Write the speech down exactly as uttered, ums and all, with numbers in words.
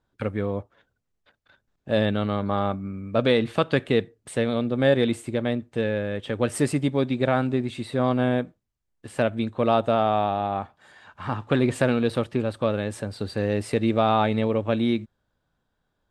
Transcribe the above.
proprio... Eh, no, no, ma mh, vabbè, il fatto è che secondo me realisticamente, cioè qualsiasi tipo di grande decisione sarà vincolata a, a quelle che saranno le sorti della squadra, nel senso se si arriva in Europa League